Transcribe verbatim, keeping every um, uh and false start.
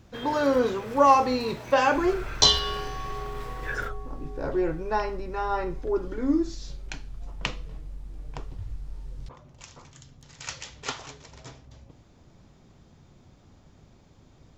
Blues, Robbie Fabry. Robbie Fabry out of ninety-nine for the Blues.